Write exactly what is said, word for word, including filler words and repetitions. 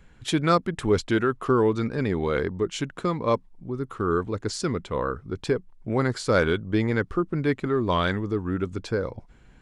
It should not be twisted or curled in any way, but should come up with a curve like a scimitar, the tip, when excited, being in a perpendicular line with the root of the tail.